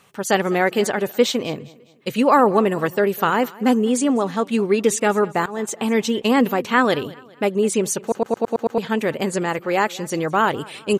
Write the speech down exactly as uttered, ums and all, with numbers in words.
percent of Americans are deficient in. If you are a woman over thirty-five, magnesium will help you rediscover balance, energy, and vitality. Magnesium supports three hundred enzymatic reactions in your body, including